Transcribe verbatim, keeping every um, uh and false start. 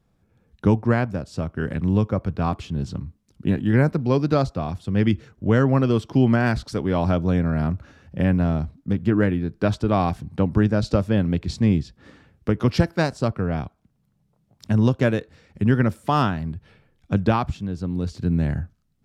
Go grab that sucker and look up adoptionism. You know, you're going to have to blow the dust off. So maybe wear one of those cool masks that we all have laying around and uh, get ready to dust it off. Don't breathe that stuff in, make you sneeze. But go check that sucker out and look at it, and you're going to find adoptionism listed in there.